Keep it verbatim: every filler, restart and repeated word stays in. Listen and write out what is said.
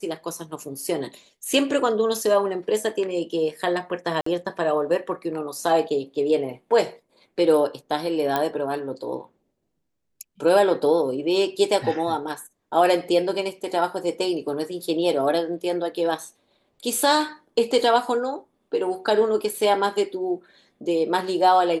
si las cosas no funcionan. Siempre cuando uno se va a una empresa tiene que dejar las puertas abiertas para volver porque uno no sabe qué, qué viene después, pero estás en la edad de probarlo todo. Pruébalo todo y ve qué te acomoda más. Ahora entiendo que en este trabajo es de técnico, no es de ingeniero, ahora entiendo a qué vas. Quizás este trabajo no, pero buscar uno que sea más de tu, de más ligado a la